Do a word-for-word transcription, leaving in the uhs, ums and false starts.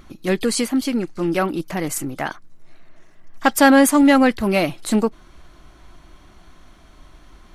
열두 시 삼십육 분경 이탈했습니다. 합참은 성명을 통해 중국